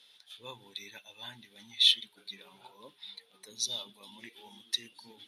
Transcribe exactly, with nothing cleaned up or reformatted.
baburira abandi banyeshuri kugira ngo batazagwa muri uwo mutego